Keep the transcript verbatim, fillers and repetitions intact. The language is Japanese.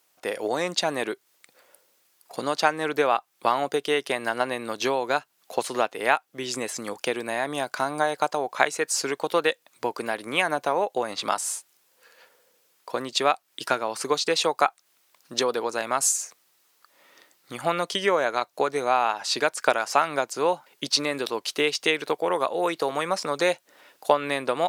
で応援チャンネル。このチャンネルではワンオペ経験ななねんのジョーが子育てやビジネスにおける悩みや考え方を解説することで僕なりにあなたを応援します。こんにちは。いかがお過ごしでしょうか。ジョーでございます。日本の企業や学校ではしがつからさんがつをいちねんどと規定しているところが多いと思いますので、今年度も